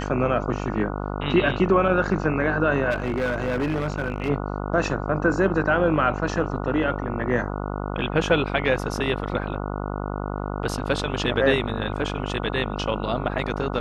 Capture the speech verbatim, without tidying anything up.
ان انا اخش فيها. في امم اكيد وانا داخل في النجاح ده هي- هيجا- هيقابلني مثلا ايه فشل، فانت ازاي بتتعامل مع الفشل في طريقك للنجاح؟ الفشل حاجة أساسية في الرحلة، بس الفشل مش هيبقى تمام. دايما، الفشل مش هيبقى دايما ان شاء الله. اهم حاجة تقدر